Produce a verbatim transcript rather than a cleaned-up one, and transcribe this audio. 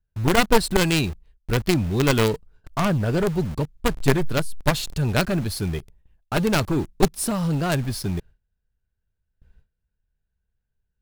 బుడాపెస్ట్లోని ప్రతి మూలలో ఆ నగరపు గొప్ప చరిత్ర స్పష్టంగా కనిపిస్తుంది, అది నాకు ఉత్సాహంగా అనిపిస్తుంది.